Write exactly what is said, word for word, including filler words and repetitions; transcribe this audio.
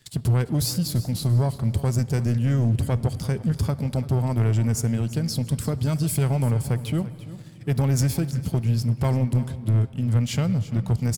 qui pourraient aussi se concevoir comme trois états des lieux ou trois portraits ultra-contemporains de la jeunesse américaine, sont toutefois bien différents dans leur facture et dans les effets qu'ils produisent. Nous parlons donc de Invention, de Courtney